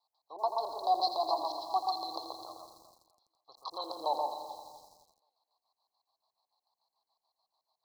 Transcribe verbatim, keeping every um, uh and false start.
The elected men stand almost twenty years ago with clear goals.